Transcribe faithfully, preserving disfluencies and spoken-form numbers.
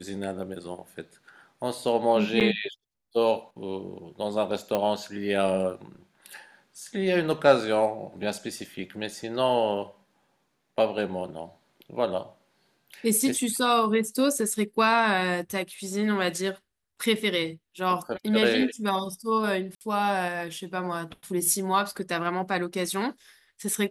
cuisiner à la maison en fait. On sort manger, Mhm. on sort euh, dans un restaurant s'il y a, s'il y a une occasion bien spécifique, mais sinon, euh, pas vraiment, non. Voilà. Et si Et tu sors au resto, ce serait quoi euh, ta cuisine, on va dire, préférée? vous Genre, imagine, préférez, tu vas au resto euh, une fois, euh, je sais pas moi, tous les six mois, parce que t'as vraiment pas l'occasion. Ce serait